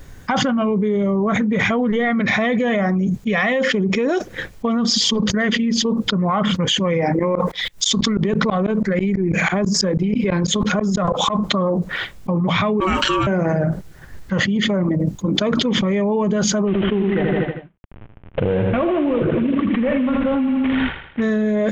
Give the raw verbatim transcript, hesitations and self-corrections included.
عارف لما هو بي... واحد بيحاول يعمل حاجة يعني يعافر كده، هو نفس الصوت، تلاقي فيه صوت معفرة شوية. يعني هو الصوت اللي بيطلع ده تلاقيه الهزة دي، يعني صوت هزة أو خبطة أو محاولة خفيفة من الكونتاكتور، فهي هو ده سبب الصوت يعني. أو ممكن تلاقي مثلا